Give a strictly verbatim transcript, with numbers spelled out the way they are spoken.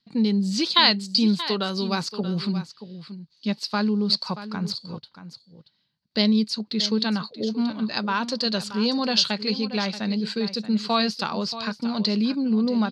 den Sicherheitsdienst oder sowas gerufen. Jetzt war Lulus Kopf ganz rot. Benny zog die Schulter nach oben und erwartete, dass Remo der Schreckliche gleich seine gefürchteten Fäuste auspacken und der lieben Lulu mal